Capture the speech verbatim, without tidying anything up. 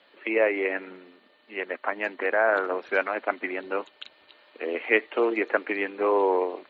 C I A y en, y en España entera los ciudadanos están pidiendo eh, gestos y están pidiendo